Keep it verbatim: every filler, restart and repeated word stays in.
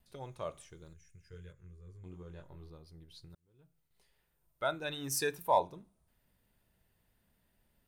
İşte onu tartışıyor. Yani şunu şöyle yapmamız lazım, bunu böyle yapmamız lazım gibisinden böyle. Ben de hani inisiyatif aldım.